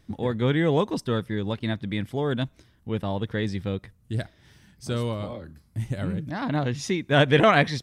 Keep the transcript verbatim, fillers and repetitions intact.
Or go to your local store if you're lucky enough to be in Florida with all the crazy folk. Yeah. So, uh, yeah, right. No, no. See, uh, they don't actually